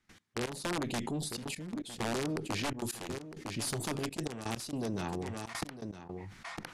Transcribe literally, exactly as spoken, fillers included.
L'ensemble qu'ils constituent se nomme gébophon. Ils sont fabriqués dans la racine d'un arbre.